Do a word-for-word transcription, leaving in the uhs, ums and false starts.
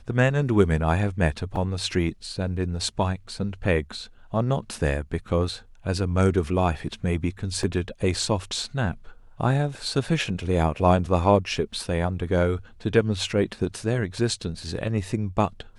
The men and women I have met upon the streets and in the spikes and pegs are not there because, as a mode of life, it may be considered a soft snap. I have sufficiently outlined the hardships they undergo to demonstrate that their existence is anything but